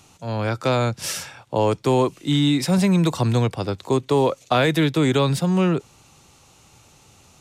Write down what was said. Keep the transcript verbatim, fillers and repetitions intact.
어 약간 어 또 이 선생님도 감동을 받았고 또 아이들도 이런 선물